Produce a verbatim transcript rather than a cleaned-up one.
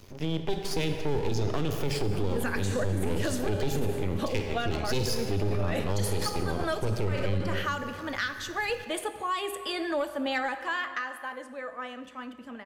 The Big Santo is an unofficial blog in English. It doesn't, you know, technically exist. They don't have an office. They don't have Twitter account. To how to become an actuary. This applies in North America, as that is where I am trying to become an